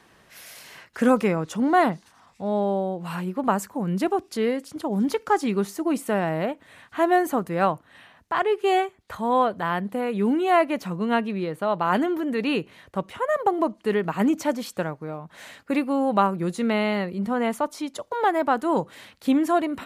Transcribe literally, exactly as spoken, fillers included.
그러게요. 정말 어, 와, 이거 마스크 언제 벗지? 진짜 언제까지 이걸 쓰고 있어야 해? 하면서도요. 빠르게 더 나한테 용이하게 적응하기 위해서 많은 분들이 더 편한 방법들을 많이 찾으시더라고요. 그리고 막 요즘에 인터넷 서치 조금만 해봐도 김서림